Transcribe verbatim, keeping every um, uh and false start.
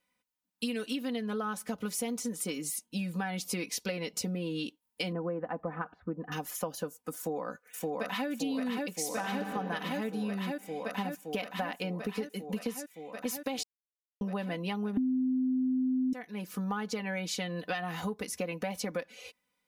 you know, even in the last couple of sentences, you've managed to explain it to me in a way that I perhaps wouldn't have thought of before. For, but how do you how expand upon that? How do you how for, kind of get that in? Because because especially women, young women, certainly from my generation, and I hope it's getting better, but